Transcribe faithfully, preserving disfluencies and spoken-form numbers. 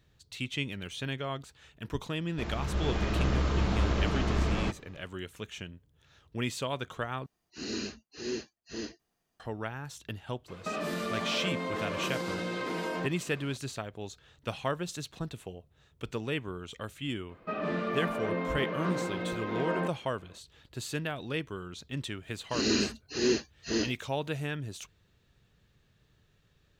teaching in their synagogues, and proclaiming the gospel of the kingdom and healing every disease and every affliction. When he saw the crowd harassed and helpless, like sheep without a shepherd, then he said to his disciples, "The harvest is plentiful, but the laborers are few. Therefore pray earnestly to the Lord of the harvest to send out laborers into his harvest." And he called to him his